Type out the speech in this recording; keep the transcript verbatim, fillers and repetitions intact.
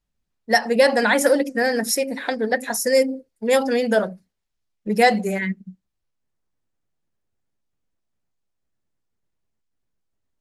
لا بجد انا عايزه اقول لك ان انا نفسيتي الحمد لله اتحسنت مية وتمانين درجه. بجد يعني.